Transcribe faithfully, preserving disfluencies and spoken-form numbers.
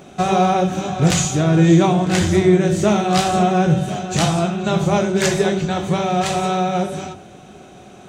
لشگریان خیره سر چند نفر به یک نفر